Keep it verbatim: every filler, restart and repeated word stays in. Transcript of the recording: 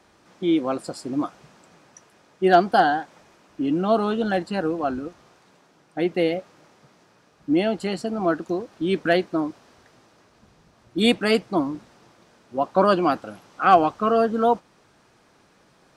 ఈ వలస సినిమా. ఇదంతా ఎన్నో రోజులు నడిచారు వాళ్ళు. అయితే మేము చేసిన మటుకు ఈ ప్రయత్నం ఈ ప్రయత్నం ఒక్కరోజు మాత్రమే. ఆ ఒక్క రోజులో